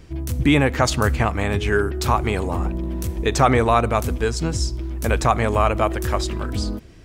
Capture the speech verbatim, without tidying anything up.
Being a customer account manager taught me a lot. It taught me a lot about the business, and it taught me a lot about the customers.